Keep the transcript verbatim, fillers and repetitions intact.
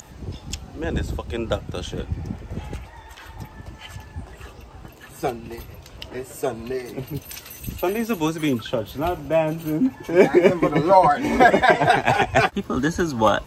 Man, this fucking doctor shit. Sunday. It's Sunday. Sunday's supposed to be in church, not dancing. Dancing for the Lord. People, this is what